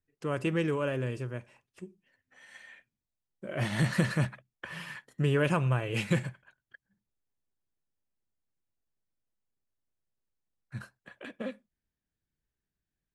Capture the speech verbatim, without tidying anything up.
ตัวที่ไม่รู้อะไรเลยใช่ไหมมีไว้ทำไม